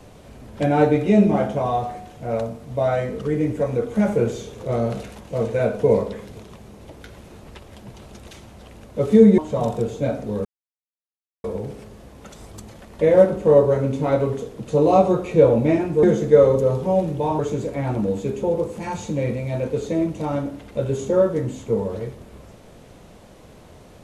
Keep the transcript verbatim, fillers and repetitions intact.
And I begin my talk uh, by reading from the preface uh, of that book. A few years ago, Office Network aired a program entitled To Love or Kill, Man years ago, the home versus animals. It told a fascinating and at the same time a disturbing story